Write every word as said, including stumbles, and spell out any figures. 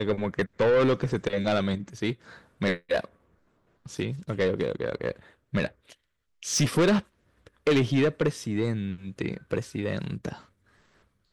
como que todo lo que se te venga a la mente, ¿sí? Mira, sí, ok, ok, ok, ok. Mira, si fueras elegida presidente, presidenta,